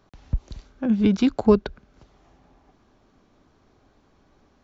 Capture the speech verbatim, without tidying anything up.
введи код